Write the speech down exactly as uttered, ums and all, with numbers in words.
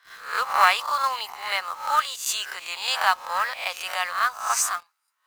Le poids économique ou même politique des mégapoles est également croissant.